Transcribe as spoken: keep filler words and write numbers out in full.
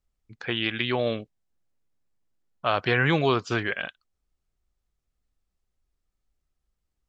可以利用啊、呃别人用过的资源。